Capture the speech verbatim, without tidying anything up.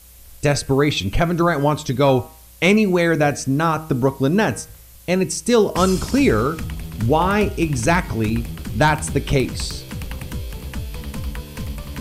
desperation. Kevin Durant wants to go anywhere that's not the Brooklyn Nets, and it's still unclear why exactly that's the case.